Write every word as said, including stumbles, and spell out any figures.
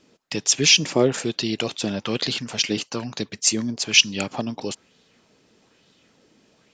Der Zwischenfall führte jedoch zu einer deutlichen Verschlechterung der Beziehungen zwischen Japan und Großbritannien.